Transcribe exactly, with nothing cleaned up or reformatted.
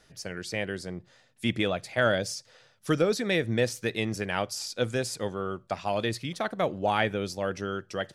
Senator Sanders and V P-elect Harris. For those who may have missed the ins and outs of this over the holidays, can you talk about why those larger direct